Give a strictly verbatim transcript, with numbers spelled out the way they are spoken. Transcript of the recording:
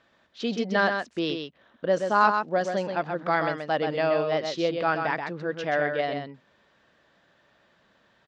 She did not speak, but a soft rustling of her garments let him know that she had gone back to her chair again.